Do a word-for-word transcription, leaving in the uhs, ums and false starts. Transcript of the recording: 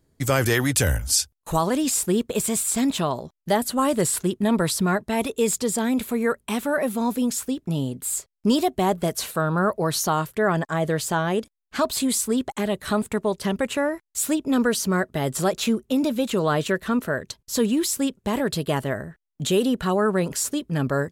Five-day returns. Quality sleep is essential. That's why the Sleep Number Smart Bed is designed for your ever-evolving sleep needs. Need a bed that's firmer or softer on either side? Helps you sleep at a comfortable temperature? Sleep Number Smart Beds let you individualize your comfort, so you sleep better together. J D Power ranks Sleep Number